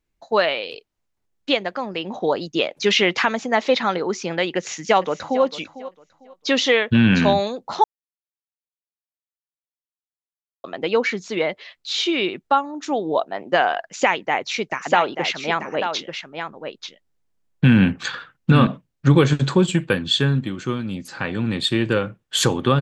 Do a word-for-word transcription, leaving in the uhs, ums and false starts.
会变得更灵活一点，就是他们现在非常流行的一个词叫做托举，就是从控我们的优势资源去帮助我们的下一代去达到一个什么样的位置，一个什么样的位置。嗯，那如果是托举本身，比如说你采用哪些的手段